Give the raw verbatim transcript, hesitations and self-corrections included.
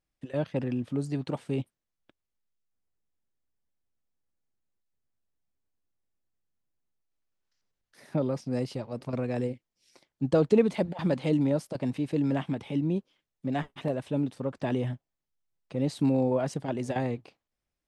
في الاخر الفلوس دي بتروح فين؟ خلاص ماشي، هبقى اتفرج عليه. انت قلت لي بتحب احمد حلمي يا اسطى، كان في فيلم لاحمد حلمي من احلى الافلام اللي اتفرجت عليها، كان اسمه اسف على الازعاج.